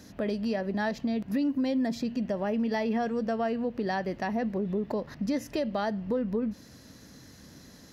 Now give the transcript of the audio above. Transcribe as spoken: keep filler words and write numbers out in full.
पड़ेगी। अविनाश ने ड्रिंक में नशे की दवाई मिलाई है और वो दवाई वो पिला देता है बुलबुल को, जिसके बाद बुलबुल